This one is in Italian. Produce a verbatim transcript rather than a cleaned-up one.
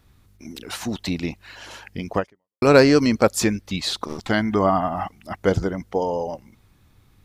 futili in qualche modo. Allora io mi impazientisco, tendo a, a perdere un po'